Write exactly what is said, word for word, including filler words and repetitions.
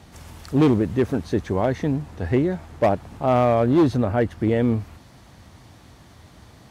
A little bit different situation to here, but uh, using the H P M